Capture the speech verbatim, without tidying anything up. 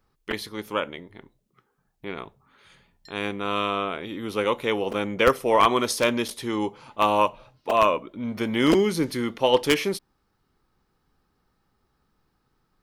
basically threatening him, you know. And uh, he was like, okay, well then, therefore, I'm going to send this to uh, uh, the news and to politicians.